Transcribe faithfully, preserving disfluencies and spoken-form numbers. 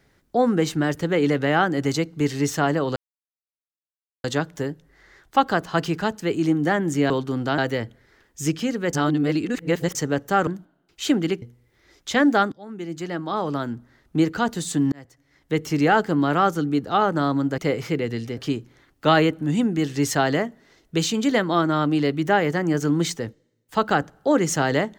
on beş mertebe ile beyan edecek bir risale olacaktı. Fakat hakikat ve ilimden ziyade olduğundan ziyade zikir ve tanümeli ve sebettarun şimdilik çendan on birinci lem'a olan Mirkat-ü Sünnet ve Tiryak-ı Marazıl Bid'a namında tehir edildi ki gayet mühim bir risale beşinci lem'a namıyla bidayeten yazılmıştı. Fakat o risale